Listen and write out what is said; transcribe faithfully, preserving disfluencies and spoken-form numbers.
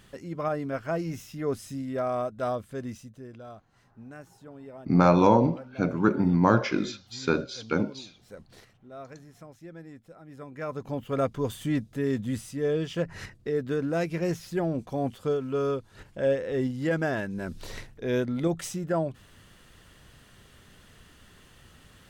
Ibrahim Raisi aussi a félicité la nation iranienne. Malone had written marches, said Spence. La résistance yéménite a mis en garde contre la poursuite et du siège et de l'agression contre le euh, Yémen. Euh, L'Occident